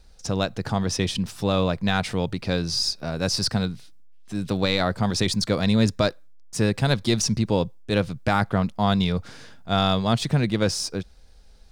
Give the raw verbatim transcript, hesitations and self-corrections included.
to let the conversation flow like natural, because uh, that's just kind of the, the way our conversations go anyways. But to kind of give some people a bit of a background on you, um, why don't you kind of give us a